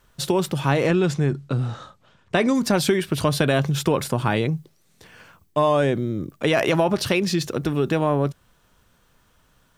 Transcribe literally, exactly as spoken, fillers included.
Stort ståhej, alle er sådan et, øh. Der er ikke nogen, der tager det seriøst, på trods af, at det er sådan et stort ståhej, ikke? Og, øhm, og jeg, jeg var oppe at træne sidst, og det, det var